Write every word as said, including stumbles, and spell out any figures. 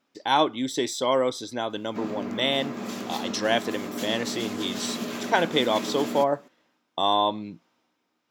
out. Yusei Saros is now the number one man. Uh, I drafted him in fantasy, and he's, he's kind of paid off so far. Um,